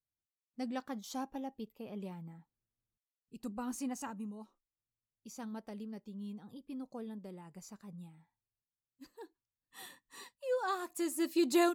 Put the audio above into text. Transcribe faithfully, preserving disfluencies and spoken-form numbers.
Naglakad siya palapit kay Eliana. Ito ba ang sinasabi mo? Isang matalim na tingin ang ipinukol ng dalaga sa kanya. You act as if you don't